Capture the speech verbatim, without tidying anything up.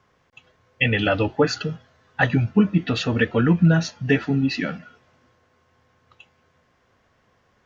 En el lado opuesto hay un púlpito sobre columnas de fundición.